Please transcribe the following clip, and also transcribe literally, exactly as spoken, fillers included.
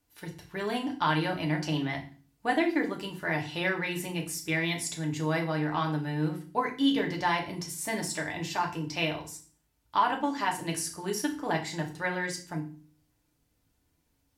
For thrilling audio entertainment, whether you're looking for a hair-raising experience to enjoy while you're on the move or eager to dive into sinister and shocking tales, Audible has an exclusive collection of thrillers from